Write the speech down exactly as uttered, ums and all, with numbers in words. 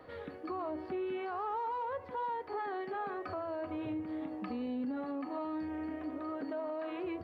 বসিয়াছ ধ্যান করি দীনবন্ধু দয়িত